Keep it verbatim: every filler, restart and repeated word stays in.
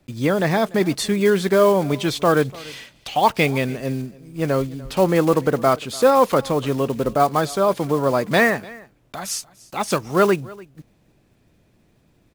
a year and a half, maybe two years ago, and we just started talking, and, and you know, you told me a little bit about yourself. I told you a little bit about myself, and we were like, man, that's that's a really